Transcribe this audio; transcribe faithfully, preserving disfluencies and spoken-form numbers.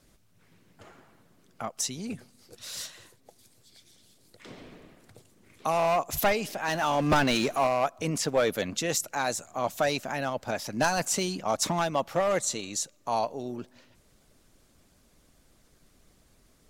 Up to you. Our faith and our money are interwoven, just as our faith and our personality, our time, our priorities are all